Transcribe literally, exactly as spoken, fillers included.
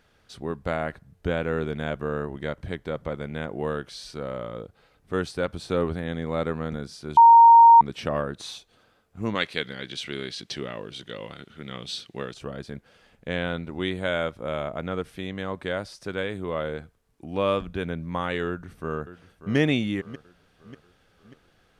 So we're back better than ever. We got picked up by the networks. Uh, first episode with Annie Letterman is, is on the charts. Who am I kidding? I just released it two hours ago. Who knows where it's rising. And we have uh, another female guest today who I loved and admired for, for many years.